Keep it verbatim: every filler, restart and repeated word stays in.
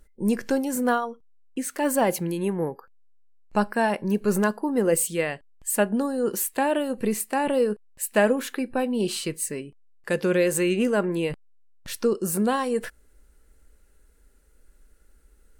никто не знал и сказать мне не мог, пока не познакомилась я с одною старою-престарою старушкой-помещицей, которая заявила мне, что знает